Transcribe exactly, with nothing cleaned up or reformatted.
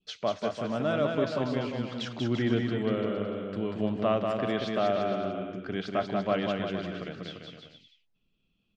espaço dessa maneira, ou foi só mesmo descobrir a tua, tua vontade de querer estar, de querer estar com várias coisas diferentes?